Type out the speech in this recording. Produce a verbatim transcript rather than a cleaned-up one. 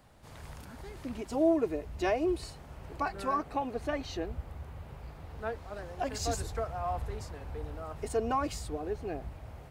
I don't think it's all of it, James. Back no. to our conversation. No, I don't think so. If I'd have struck that half decent, it would have been enough. It's a nice one, isn't it?